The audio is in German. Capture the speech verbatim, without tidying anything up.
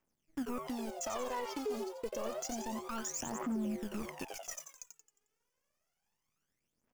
wurde mit zahlreichen und bedeutenden Auszeichnungen gewürdigt.